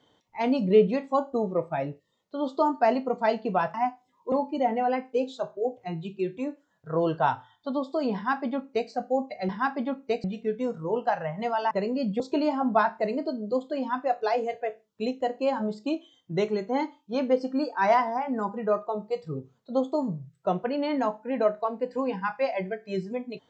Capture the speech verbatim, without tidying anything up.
And he graduate for to profile. तो दोस्तों हम पहली प्रोफाइल की बात है वो की रहने वाला टेक सपोर्ट एग्जीक्यूटिव रोल का। तो दोस्तों यहाँ पे जो टेक सपोर्ट यहाँ पे जो टेक एग्जीक्यूटिव रोल का रहने वाला करेंगे, जो उसके लिए हम बात करेंगे। तो दोस्तों यहाँ पे अप्लाई हियर पे क्लिक करके हम इसकी देख लेते हैं। ये बेसिकली आया है नौकरी डॉट कॉम के थ्रू। तो दोस्तों कंपनी ने नौकरी डॉट कॉम के थ्रू यहाँ पे एडवर्टीजमेंट